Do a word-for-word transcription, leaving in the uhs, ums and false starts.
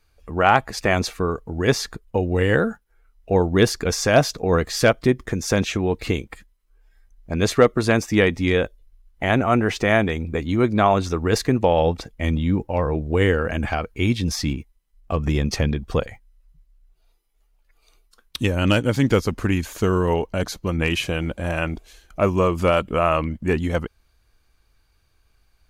R A C stands for risk aware or risk assessed or accepted consensual kink. And this represents the idea and understanding that you acknowledge the risk involved and you are aware and have agency of the intended play. Yeah, and I, I think that's a pretty thorough explanation, and I love that um, that you have